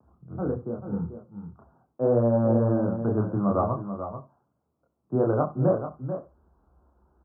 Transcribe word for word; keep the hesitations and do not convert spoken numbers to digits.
Αλήθεια. Τα χαιρετίσματά μας. Τι έλεγα. Ναι.